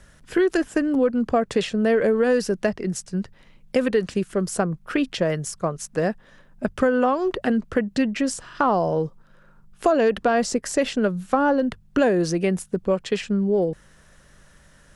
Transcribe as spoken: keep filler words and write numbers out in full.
Through the thin wooden partition there arose at that instant, evidently from some creature ensconced there, a prolonged and prodigious howl, followed by a succession of violent blows against the partition wall.